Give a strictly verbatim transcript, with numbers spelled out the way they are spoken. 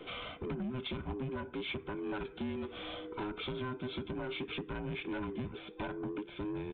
Večer oběda píše pan Martin a přes léto si Tomáši připravuješ na hodinu z parku Pixely.